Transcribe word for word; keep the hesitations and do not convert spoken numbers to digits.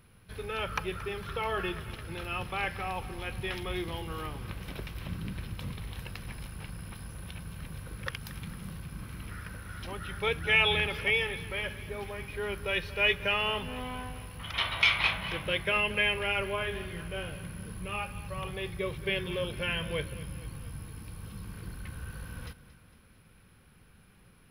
Enough to get them started, and then I'll back off and let them move on their own. Once you put cattle in a pen, it's best to go make sure that they stay calm. If they calm down right away, then you're done. If not, you probably need to go spend a little time with them.